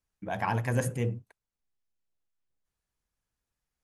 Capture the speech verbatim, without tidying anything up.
يبقى على كذا ستيب.